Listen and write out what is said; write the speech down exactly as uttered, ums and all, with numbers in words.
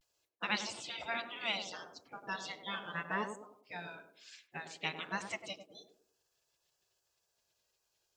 Ah bah, j'y suis venue et j'ai un diplôme d'ingénieur à la base, donc heu heu, je gagne un assez technique.